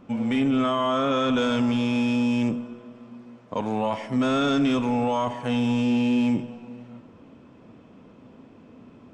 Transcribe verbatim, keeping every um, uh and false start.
رب العالمين الرحمن الرحيم